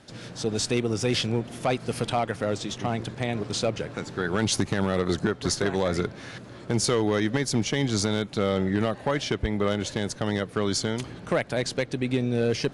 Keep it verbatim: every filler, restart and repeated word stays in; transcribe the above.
so the stabilization won't fight the photographer as he's trying to pan with the subject. That's great. Wrench the camera out of his grip to stabilize it. And so uh, you've made some changes in it. Uh, you're not quite shipping, but I understand it's coming up fairly soon? Correct. I expect to begin uh, shipping